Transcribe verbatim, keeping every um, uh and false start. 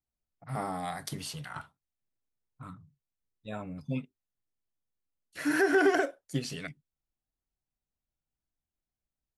ああ、厳しいな。うん。いや、もうほん、厳しいな。